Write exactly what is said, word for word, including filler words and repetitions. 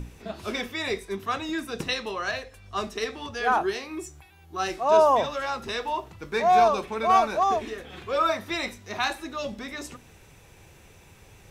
Okay, Phoenix, in front of you is the table, right? On table, there's yeah. rings. Like, oh. just feel around table. The big oh. dildo, put it oh. on it. Oh. Yeah. Wait, wait, Phoenix, it has to go biggest.